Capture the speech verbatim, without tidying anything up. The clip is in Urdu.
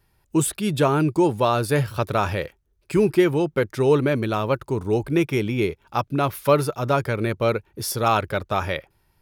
اس کی جان کو واضح خطرہ ہے کیونکہ وہ پٹرول میں ملاوٹ کو روکنے کے لیے اپنا فرض ادا کرنے پر اصرار کرتا ہے۔